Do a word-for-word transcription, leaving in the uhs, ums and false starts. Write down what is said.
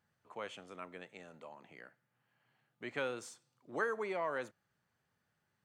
questions that I'm going to end on here. Because where we are as